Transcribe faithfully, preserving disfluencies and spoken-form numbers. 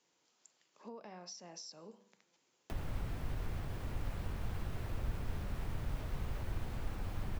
Who else says so?